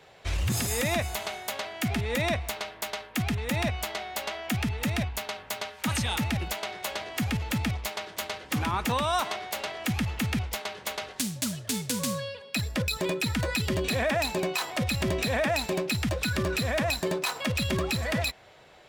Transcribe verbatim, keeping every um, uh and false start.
আচ্ছা না তো